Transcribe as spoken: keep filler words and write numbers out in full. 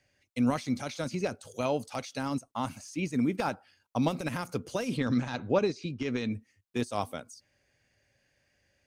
in rushing touchdowns. He's got twelve touchdowns on the season. We've got a month and a half to play here, Matt. What has he given this offense?